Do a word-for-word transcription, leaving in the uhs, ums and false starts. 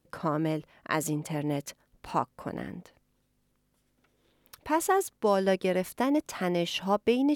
کامل از اینترنت پاک کنند. پس از بالا گرفتن تنش‌ها بین